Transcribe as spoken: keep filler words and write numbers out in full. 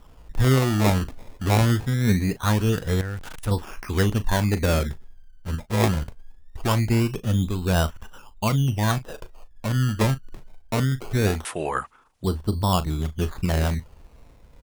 Pale light, rising in the outer air, fell straight upon the bed, and on it, plundered and bereft, unwashed, unbrushed, uncared for, was the body of this man.